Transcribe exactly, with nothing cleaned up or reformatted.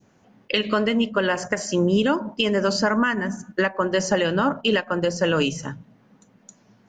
El conde Nicolás Casimiro tiene dos hermanas, la condesa Leonor y la condesa Eloísa.